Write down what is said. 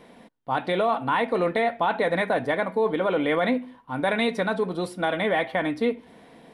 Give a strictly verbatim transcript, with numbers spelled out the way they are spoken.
పార్టీలో నాయకులుంటే పార్టీ అధినేత జగన్కు విలువలు లేవని, అందరినీ చిన్నచూపు చూస్తున్నారని వ్యాఖ్యానించి